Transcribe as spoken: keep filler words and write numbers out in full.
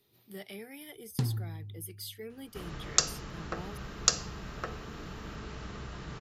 The area is described as extremely dangerous by wild